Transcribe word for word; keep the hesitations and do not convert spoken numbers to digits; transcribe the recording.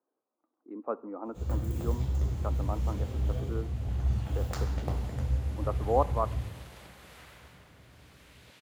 Ebenfalls im Johannesevangelium, ganz am Anfang, erstes Kapitel, Vers sechzehn. Und das Wort war